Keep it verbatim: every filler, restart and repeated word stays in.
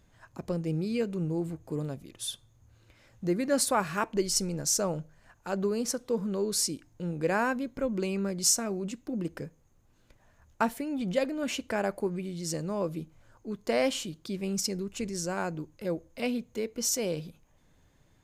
a pandemia do novo coronavírus. Devido à sua rápida disseminação, a doença tornou-se um grave problema de saúde pública. A fim de diagnosticar a covid dezenove, o teste que vem sendo utilizado é o R T P C R.